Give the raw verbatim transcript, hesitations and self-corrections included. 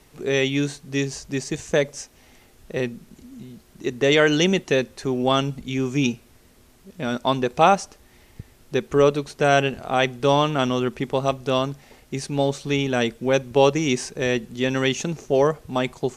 uh, use these these effects, uh, they are limited to one U V. Uh, on the past, the products that I've done and other people have done is mostly like wet body, is uh, generation four, Michael